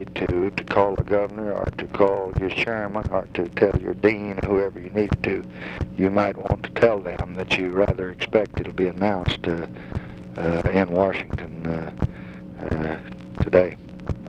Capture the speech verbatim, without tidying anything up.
to to call the governor or to call your chairman or to tell your dean or whoever you need to, you might want to tell them that you rather expect it'll be announced uh, uh, in Washington uh, uh, today.